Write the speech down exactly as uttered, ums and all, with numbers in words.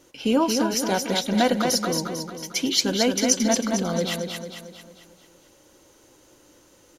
He also established a medical school to teach the latest medical knowledge.